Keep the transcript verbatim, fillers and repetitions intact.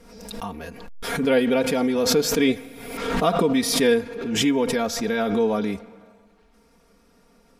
Amen. Drahí bratia a milé sestry, ako by ste v živote asi reagovali,